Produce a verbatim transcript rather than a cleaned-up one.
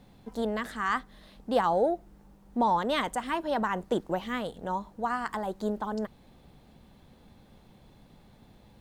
กินนะคะเดี๋ยวหมอเนี่ยจะให้พยาบาลติดไว้ให้เนาะว่าอะไรกินตอนไหน